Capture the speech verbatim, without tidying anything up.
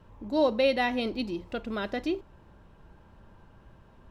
go'o ɓeyda hen ɗiɗi tottuma tati